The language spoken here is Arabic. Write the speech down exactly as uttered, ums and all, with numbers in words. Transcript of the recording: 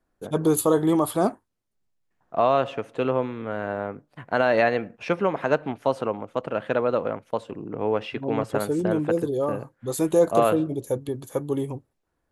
تحب تتفرج ليهم افلام؟ اه شفت لهم آه، انا يعني بشوف لهم حاجات منفصله من الفتره الاخيره بداوا ينفصلوا اللي هو شيكو هم مثلا منفصلين السنه اللي من بدري، فاتت. اه بس انت ايه اكتر اه فيلم بتحب بتحبه ليهم؟